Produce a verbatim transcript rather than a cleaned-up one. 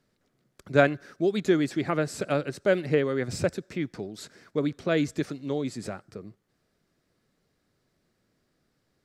then what we do is we have a, a experiment here where we have a set of pupils where we place different noises at them.